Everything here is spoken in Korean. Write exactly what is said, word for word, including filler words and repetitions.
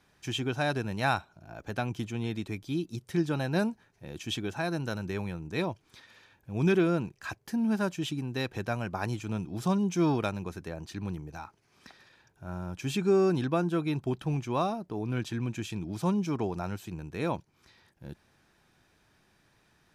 주식을 사야 되느냐, 배당 기준일이 되기 이틀 전에는 주식을 사야 된다는 내용이었는데요. 오늘은 같은 회사 주식인데 배당을 많이 주는 우선주라는 것에 대한 질문입니다. 어, 주식은 일반적인 보통주와 또 오늘 질문 주신 우선주로 나눌 수 있는데요.